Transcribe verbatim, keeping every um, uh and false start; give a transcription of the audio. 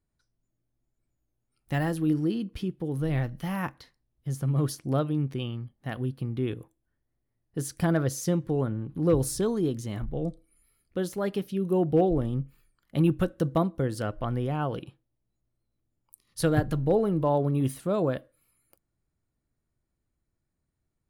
That as we lead people there, that is the most loving thing that we can do. This is kind of a simple and little silly example, but it's like if you go bowling and you put the bumpers up on the alley, so that the bowling ball, when you throw it,